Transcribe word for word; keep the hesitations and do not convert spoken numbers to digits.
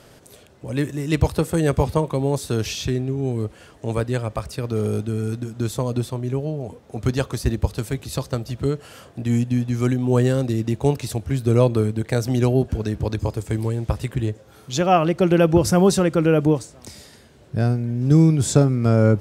Bon, les, les, les portefeuilles importants commencent chez nous, on va dire, à partir de, de, de, de cent à deux cent mille euros. On peut dire que c'est des portefeuilles qui sortent un petit peu du, du, du volume moyen des, des comptes qui sont plus de l'ordre de, de quinze mille euros pour des, pour des portefeuilles moyens particuliers. Gérard, l'école de la bourse, un mot sur l'école de la bourse. Bien, nous, nous sommes... Euh